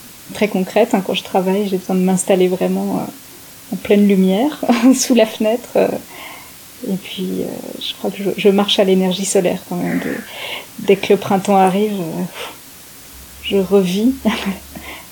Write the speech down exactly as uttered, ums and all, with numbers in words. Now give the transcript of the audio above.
très concrète. Hein, quand je travaille, j'ai besoin de m'installer vraiment euh, en pleine lumière, sous la fenêtre. Euh, et puis, euh, je crois que je, je marche à l'énergie solaire quand même. De, dès que le printemps arrive, euh, je revis